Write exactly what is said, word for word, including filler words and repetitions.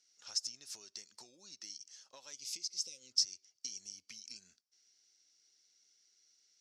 har Stine fået den gode idé at række fiskestangen til inde i bilen.